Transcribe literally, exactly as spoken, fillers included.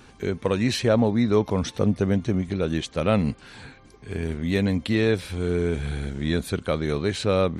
Eh, por allí se ha movido constantemente Mikel Ayestarán, eh, bien en Kiev, eh, bien cerca de Odessa,